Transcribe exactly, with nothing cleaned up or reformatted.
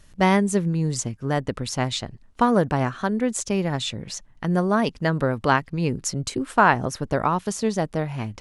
Bands of music led the procession, followed by a hundred state ushers and the like number of black mutes in two files with their officers at their head.